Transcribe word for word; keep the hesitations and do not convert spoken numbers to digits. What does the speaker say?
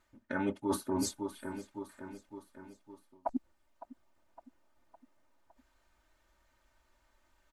É muito gostoso. É muito gostoso. É muito gostoso. É muito gostoso.